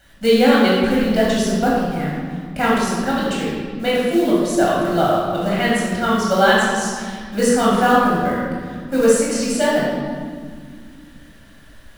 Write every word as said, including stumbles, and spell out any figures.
The young and pretty Duchess of Buckingham, Countess of Coventry, made a fool of herself for love of the handsome Thomas Velasquez, Viscount Falconberg, who was sixty-seven.